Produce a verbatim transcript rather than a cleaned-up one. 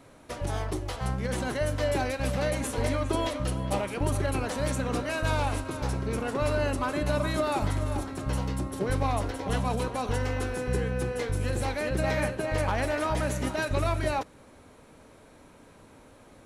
Y esa gente ahí en el Face, en YouTube, para que busquen a la excelencia colombiana. Y recuerden, manita arriba. Hueva, hueva, hueva, y esa gente ahí en el Home Mezquital, Colombia.